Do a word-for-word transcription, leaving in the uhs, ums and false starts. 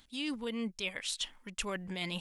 "You wouldn't darst," retorted Minnie.